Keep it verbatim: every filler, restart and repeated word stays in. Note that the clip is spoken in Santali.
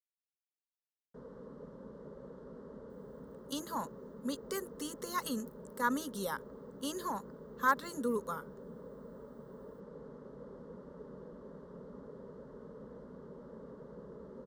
ᱤᱧᱦᱚᱸ ᱢᱤᱫᱴᱮᱱ ᱛᱤ ᱛᱮᱭᱟᱜ ᱤᱧ ᱠᱟᱹᱢᱤ ᱜᱮᱭᱟ᱾ ᱤᱧᱦᱚᱸ ᱦᱟᱴ ᱨᱤᱧ ᱫᱩᱲᱩᱵᱼᱟ᱾